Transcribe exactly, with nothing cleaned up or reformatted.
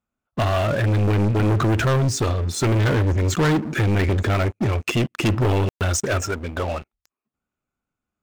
Uh, and then when, when Luka returns, uh, assuming everything's great, then they can kind of, you know, keep keep rolling as, as they've been doing.